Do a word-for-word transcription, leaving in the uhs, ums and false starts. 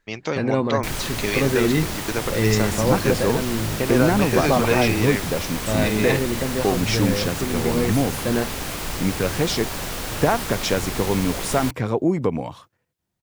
Hay يعني un لو ما montón ركزتش في que الكورة vienen de زي los دي principios de آه، aprendizaje. فهو كده اسمح Adesso تقريبا il nano generalmente بقى suele معاه dire هولد عشان فالاهلي اللي كان بياخد או משום كل שהזיכרון جوائز עמוק. السنة היא מתרחשת דווקא כשהזיכרון מאוחסן כראוי במוח,